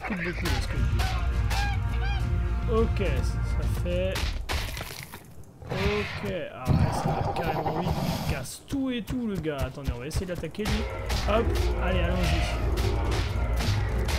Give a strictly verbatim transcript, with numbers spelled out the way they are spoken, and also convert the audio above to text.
Tout bloqué là ce que je dis. Ok, ça, ça fait... Ok, ah ouais, ça va carrément vite. Il casse tout et tout le gars. Attendez, on va essayer d'attaquer lui. Hop, allez, allons-y.